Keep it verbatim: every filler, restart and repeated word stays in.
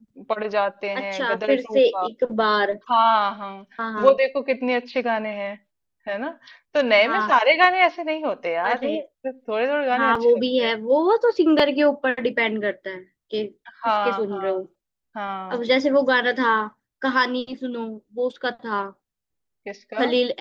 पड़ जाते हैं, अच्छा, गदर फिर टू से का। एक बार। हाँ हाँ। हाँ वो हाँ। देखो कितने अच्छे गाने हैं, है ना। तो नए में हाँ। सारे गाने ऐसे नहीं होते यार, अरे थोड़े थोड़े गाने हाँ, अच्छे वो भी होते है, हैं। वो तो सिंगर के ऊपर डिपेंड करता है कि किसके हाँ सुन रहे हाँ हो। अब हाँ। जैसे वो गाना था, कहानी सुनो, वो उसका था, किसका? खलील